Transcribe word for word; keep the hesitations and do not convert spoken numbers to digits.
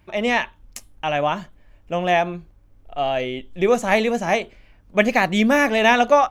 ไอเนี้ยอะไรวะโรงแรมเอ่อริเวอร์ไซด์ริเวอร์ไซด์บรรยากาศดีมากเลยนะแล้วก็